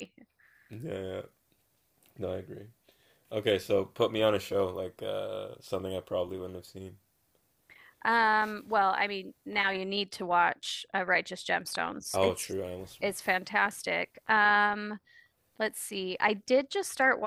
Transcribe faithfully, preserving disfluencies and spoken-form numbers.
Yeah, no, I agree. Okay, so put me on a show like uh something I probably wouldn't have seen. Um, well, I mean, now you need to watch uh, Righteous Gemstones. Oh, It's true. I almost. it's fantastic. Um, let's see. I did just start